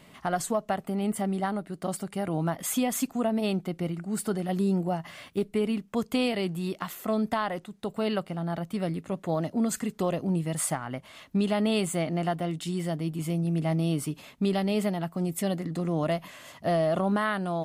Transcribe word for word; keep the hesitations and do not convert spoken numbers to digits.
alla sua appartenenza a Milano piuttosto che a Roma, sia sicuramente per il gusto della lingua e per il potere di affrontare tutto quello che la narrativa gli propone, uno scrittore universale, milanese nell'adalgisa dei disegni milanesi, milanese nella cognizione del dolore, eh, romano